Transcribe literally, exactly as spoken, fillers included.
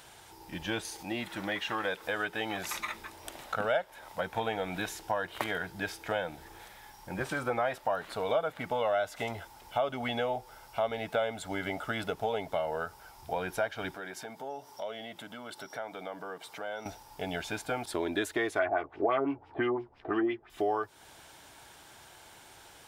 You just need to make sure that everything is correct by pulling on this part here, this strand. And this is the nice part. So a lot of people are asking, how do we know how many times we've increased the pulling power? Well, it's actually pretty simple. All you need to do is to count the number of strands in your system. So in this case, I have one, two, three, four,